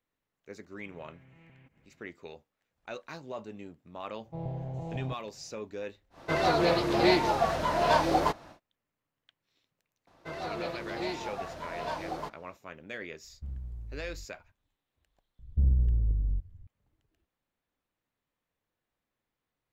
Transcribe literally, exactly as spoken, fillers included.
There's a green one. He's pretty cool. I, I love the new model. The new model's so good. I don't know if I ever actually showed this guy again. I want to find him. There he is. Hello, sir.